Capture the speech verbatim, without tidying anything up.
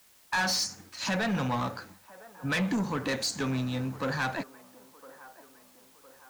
As Theban Nomarch, Mentuhotep's dominion perhaps